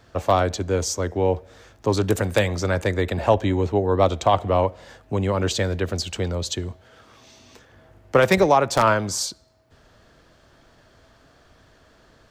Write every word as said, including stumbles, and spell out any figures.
to this, like, well, those are different things, and I think they can help you with what we're about to talk about when you understand the difference between those two. But I think a lot of times